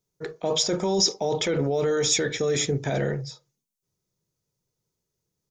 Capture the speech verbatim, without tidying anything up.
Obstacles altered water circulation patterns.